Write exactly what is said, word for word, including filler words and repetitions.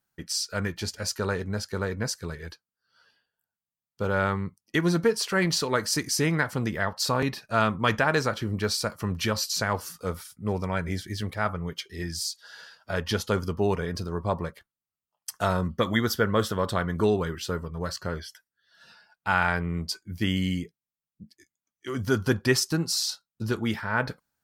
It's and it just escalated and escalated and escalated. But um, it was a bit strange, sort of like see, seeing that from the outside. Um, my dad is actually from just from just south of Northern Ireland. He's he's from Cavan, which is uh, just over the border into the Republic. Um, but we would spend most of our time in Galway, which is over on the west coast, and the the the distance that we had